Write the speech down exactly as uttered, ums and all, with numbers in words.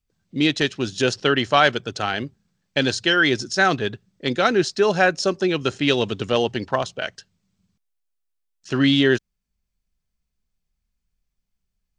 Miocic was just thirty-five at the time, and as scary as it sounded, Ngannou still had something of the feel of a developing prospect. Three years